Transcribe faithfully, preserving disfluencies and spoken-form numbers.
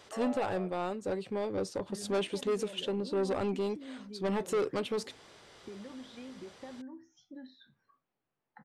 hinter einem waren, sag ich mal, weißt du, auch was zum Beispiel das Leseverständnis oder so anging. Also man hatte manchmal das Gefühl,